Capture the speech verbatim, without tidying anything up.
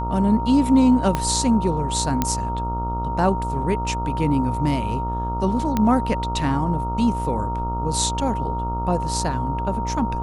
On an evening of singular sunset, about the rich beginning of May, the little market town of Beethorpe was startled by the sound of a trumpet.